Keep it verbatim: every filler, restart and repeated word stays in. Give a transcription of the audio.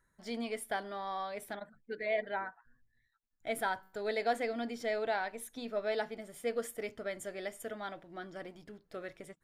Immagini che stanno, che stanno sottoterra. Esatto, quelle cose che uno dice ora che schifo, poi alla fine se sei costretto penso che l'essere umano può mangiare di tutto perché se